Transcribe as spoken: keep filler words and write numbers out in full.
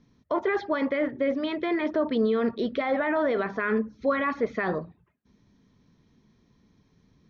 Otras fuentes desmienten esta opinión y que Álvaro de Bazán fuera cesado.